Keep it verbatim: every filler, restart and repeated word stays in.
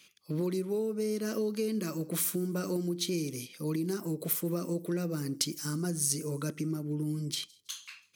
Buli lw'obeera ogenda okufumba omuceere olina okufuba okulaba nti amazzi ogapima bulungi.